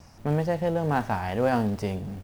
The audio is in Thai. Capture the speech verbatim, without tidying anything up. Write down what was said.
มันไม่ใช่แค่เรื่องมาสายด้วยเอาจริงๆ